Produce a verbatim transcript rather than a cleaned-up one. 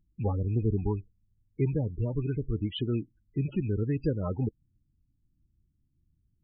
വളർന്നു വരുമ്പോൾ എന്റെ അധ്യാപകരുടെ പ്രതീക്ഷകൾ എനിക്ക് നിറവേറ്റാനാകുമോ?